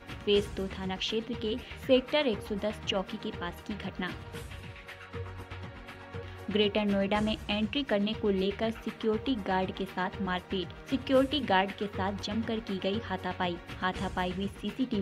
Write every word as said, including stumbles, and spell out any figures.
Phase दो थाना क्षेत्र के सेक्टर एक सौ दस चौकी के पास की घटना। ग्रेटर नोएडा में एंट्री करने को लेकर सिक्योरिटी गार्ड के साथ मारपीट। सिक्योरिटी गार्ड के साथ जमकर की गई हाथापाई। हाथापाई हुई सीसीटीवी